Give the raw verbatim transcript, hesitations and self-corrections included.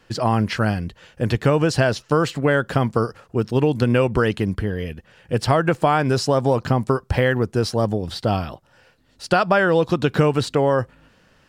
is on trend, and Tecovas has first wear comfort with little to no break-in period. It's hard to find this level of comfort paired with this level of style. Stop by your local Tecovas store